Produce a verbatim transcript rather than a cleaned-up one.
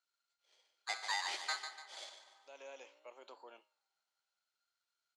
Dale, dale, perfecto, Julián.